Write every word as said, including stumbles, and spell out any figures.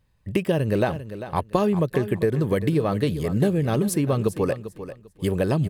வட்டிக்காரங்கலாம் அப்பாவி மக்கள் கிட்ட இருந்து வட்டிய வாங்க என்ன வேணாலும் செய்வாங்க போல. இவங்கெல்லாம்